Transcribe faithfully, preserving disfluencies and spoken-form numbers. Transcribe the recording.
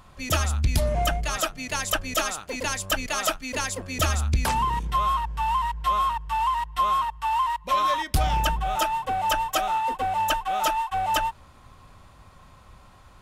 Caspi, caspi, caspi, caspi, caspi, caspi, caspi, caspi. Bora dele, pá.